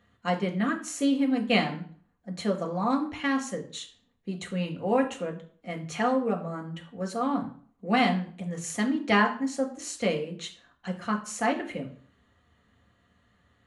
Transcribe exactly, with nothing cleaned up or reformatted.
I did not see him again until the long passage between Ortrud and Telramund was on, when, in the semi-darkness of the stage, I caught sight of him.